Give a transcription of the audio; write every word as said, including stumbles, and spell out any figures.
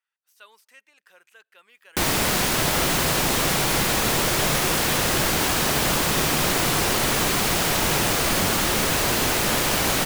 संस्थेतील खर्च कमी करणे